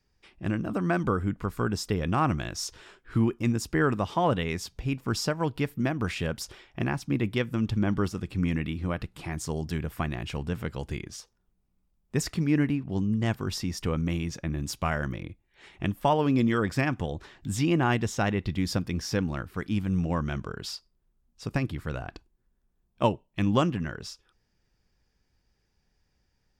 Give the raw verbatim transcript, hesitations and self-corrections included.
and another member who'd prefer to stay anonymous, who, in the spirit of the holidays, paid for several gift memberships and asked me to give them to members of the community who had to cancel due to financial difficulties. This community will never cease to amaze and inspire me. And following in your example, Z and I decided to do something similar for even more members. So thank you for that. Oh, and Londoners,